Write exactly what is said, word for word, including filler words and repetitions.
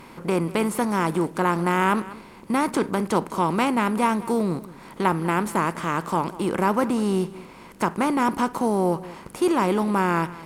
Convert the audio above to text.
เด่นเป็นสง่าอยู่กลางน้ำณจุดบรรจบของแม่น้ำย่างกุ้งลำน้ำสาขาของอิราวดีกับแม่น้ำพะโคที่ไหลลงมา